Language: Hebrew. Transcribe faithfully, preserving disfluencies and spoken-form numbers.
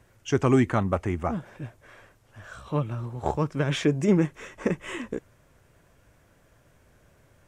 שתלוי כאן בתיבה. לכל הרוחות והשדים.